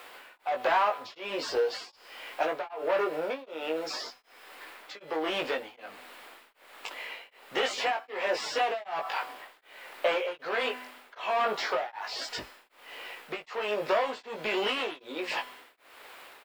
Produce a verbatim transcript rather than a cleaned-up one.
about Jesus and about what it means to believe in Him. This chapter has set up a, a great contrast between those who believe